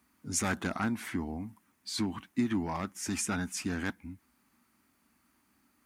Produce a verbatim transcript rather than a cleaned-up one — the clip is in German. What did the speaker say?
Seit der Einführung sucht Eduard sich seine Zigaretten.